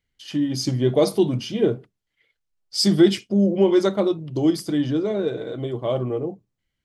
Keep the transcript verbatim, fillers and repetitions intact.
gente se via quase todo dia, se vê, tipo, uma vez a cada dois, três dias é, é meio raro, não é não?